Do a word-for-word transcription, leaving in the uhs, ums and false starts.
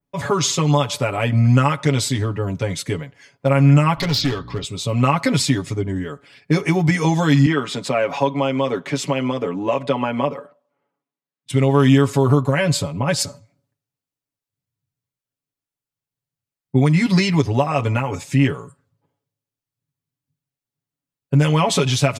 love her so much that I'm not going to see her during Thanksgiving, that I'm not going to see her at Christmas. I'm not going to see her for the new year. It, it will be over a year since I have hugged my mother, kissed my mother, loved on my mother. It's been over a year for her grandson, my son. But when you lead with love and not with fear, and then we also just have